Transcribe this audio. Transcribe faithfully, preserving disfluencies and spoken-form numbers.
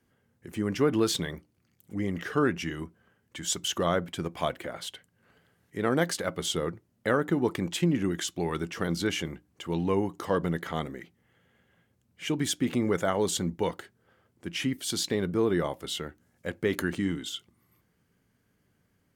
If you enjoyed listening, we encourage you to subscribe to the podcast. In our next episode, Erica will continue to explore the transition to a low-carbon economy. She'll be speaking with Allison Book, the Chief Sustainability Officer at Baker Hughes.